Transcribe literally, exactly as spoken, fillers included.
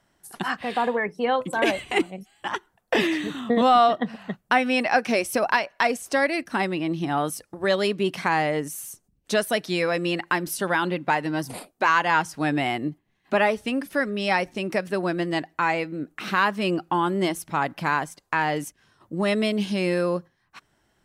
Fuck, I got to wear heels. All right, fine. Well, I mean, okay. So I, I started climbing in heels really because just like you, I mean, I'm surrounded by the most badass women. But I think for me, I think of the women that I'm having on this podcast as women who